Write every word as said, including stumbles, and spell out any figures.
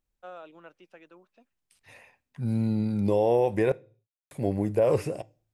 algún artista que te guste? Mm, No, viera como muy dados a,